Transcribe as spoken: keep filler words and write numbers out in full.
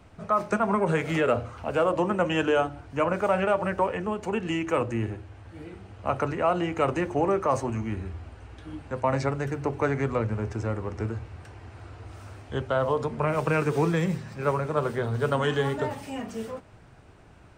ਘਰ ਤੇ ਨਾ ਆਪਣੇ ਕੋਲ ਹੈਗੀ ਯਾਰ ਆ ਜ਼ਿਆਦਾ ਦੋਨੇ ਨਵੀਆਂ ਲਿਆ ਜਾਂ ਆਪਣੇ ਘਰਾਂ ਜਿਹੜਾ ਆਪਣੇ ਟੋ ਇਹਨੂੰ ਥੋੜ੍ਹੀ ਲੀਕ ਕਰਦੀ ਇਹ ਆ ਇਕੱਲੀ ਆਹ ਲੀਕ ਕਰਦੀ ਹੈ ਖੋਲ ਕੇ ਕਾਸ ਹੋ ਜੂਗੀ ਇਹ ਤੇ ਪਾਣੀ ਛੱਡ ਦੇ ਕੇ ਤੁਪਕਾ ਜਿਹਾ ਗਿਰ ਲੱਗ ਜਾਂਦਾ ਇੱਥੇ ਸਾਈਡ ਪਰ ਤੇ ਇਹ ਪੈਪ ਆਪਣੇ ਆਪਣੇ ਵਾਲੇ ਤੇ ਖੋਲ ਲਈ ਜਿਹੜਾ ਆਪਣੇ ਘਰਾਂ ਲੱਗਿਆ ਜਾਂ ਨਵਾਂ ਹੀ ਲਿਆ ਇੱਕ